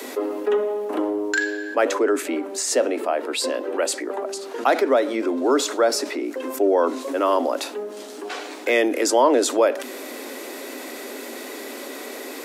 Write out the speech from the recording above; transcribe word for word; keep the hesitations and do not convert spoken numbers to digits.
My Twitter feed, seventy-five percent recipe requests. I could write you the worst recipe for an omelet, and as long as what